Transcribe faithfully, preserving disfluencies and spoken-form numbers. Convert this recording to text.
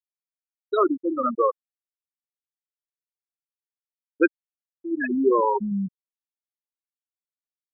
Stavo dicendo una cosa. Questa mattina io